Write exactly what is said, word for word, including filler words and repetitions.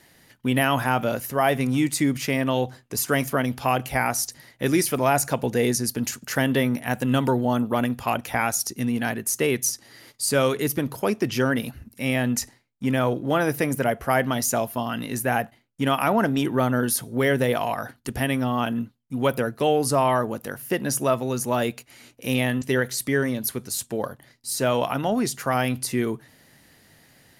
We now have a thriving YouTube channel. The Strength Running Podcast, at least for the last couple of days, has been tr- trending at the number one running podcast in the United States. So it's been quite the journey. And, you know, one of the things that I pride myself on is that, you know, I want to meet runners where they are, depending on what their goals are, what their fitness level is like, and their experience with the sport. So I'm always trying to